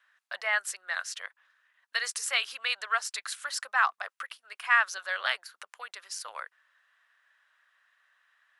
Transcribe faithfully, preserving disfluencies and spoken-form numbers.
a dancing master. That is to say, he made the rustics frisk about by pricking the calves of their legs with the point of his sword.